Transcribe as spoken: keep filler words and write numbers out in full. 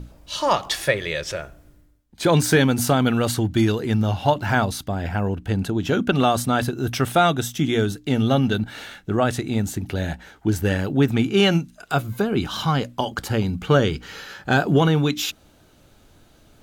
Heart failure, sir. John Sim and Simon Russell Beale in The Hot House by Harold Pinter, which opened last night at the Trafalgar Studios in London. The writer Ian Sinclair was there with me. Ian, a very high-octane play, uh, one in which